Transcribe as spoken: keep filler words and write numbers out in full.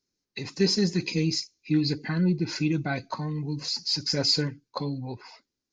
If this is the case, he was apparently defeated by Coenwulf's successor, Ceolwulf.